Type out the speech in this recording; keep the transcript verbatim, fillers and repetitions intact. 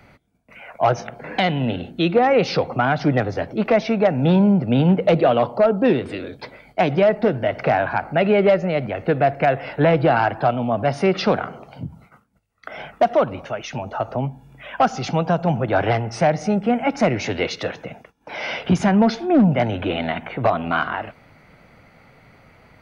Az enni ige és sok más úgynevezett ikesige mind-mind egy alakkal bővült. Egyel többet kell hát megjegyezni, egyel többet kell legyártanom a beszéd során. De fordítva is mondhatom. Azt is mondhatom, hogy a rendszer szintjén egyszerűsödés történt. Hiszen most minden igének van már